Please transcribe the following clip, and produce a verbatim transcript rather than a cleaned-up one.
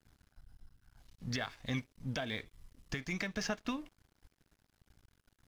Ya, en, dale. ¿Te tienes que empezar tú?